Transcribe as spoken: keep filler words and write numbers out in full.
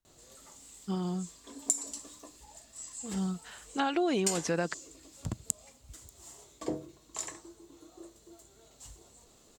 嗯嗯，那露营我觉得